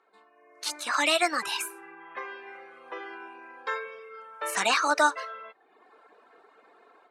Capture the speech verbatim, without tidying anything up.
聞き惚れるのです。それほど